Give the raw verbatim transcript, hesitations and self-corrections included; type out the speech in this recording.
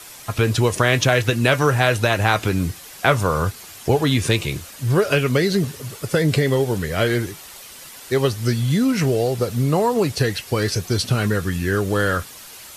happen to a franchise that never has that happen ever. What were you thinking? An amazing thing came over me. I, it was the usual that normally takes place at this time every year, where